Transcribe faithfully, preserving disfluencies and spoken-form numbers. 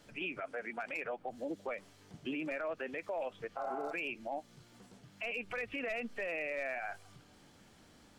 viva per rimanere o comunque limerò delle cose, parleremo, e il presidente